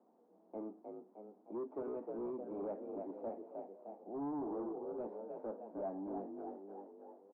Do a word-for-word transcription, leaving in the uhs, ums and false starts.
And, and, and ultimately they have to decide who will best serve their needs.